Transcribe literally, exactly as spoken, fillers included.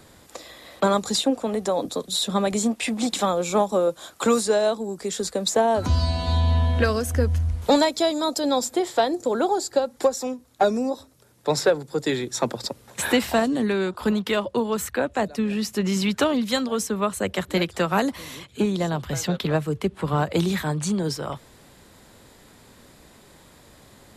On a l'impression qu'on est dans, dans, sur un magazine public, enfin, genre euh, Closer ou quelque chose comme ça. L'horoscope. On accueille maintenant Stéphane pour l'horoscope. Poisson, amour, pensez à vous protéger, c'est important. Stéphane, le chroniqueur horoscope, a tout juste dix-huit ans. Il vient de recevoir sa carte électorale et il a l'impression qu'il va voter pour élire un dinosaure.